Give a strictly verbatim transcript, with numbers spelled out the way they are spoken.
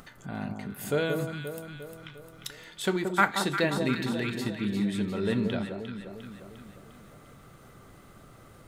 And confirm. So we've accidentally deleted the user Melinda.